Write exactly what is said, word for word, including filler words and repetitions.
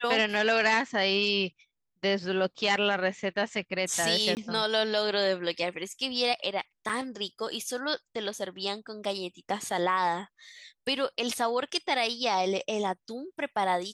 Pero no logras ahí desbloquear la receta secreta de sí, queso. no lo logro desbloquear, pero es que viera, era tan rico y solo te lo servían con galletitas saladas, pero el sabor que traía el, el atún preparadito